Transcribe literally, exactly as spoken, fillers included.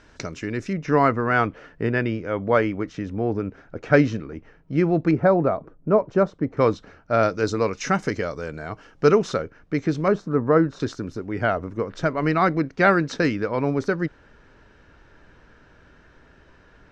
country, and if you drive around in any uh, way which is more than occasionally, you will be held up, not just because uh, there's a lot of traffic out there now, but also because most of the road systems that we have have got a temp. I mean, I would guarantee that on almost every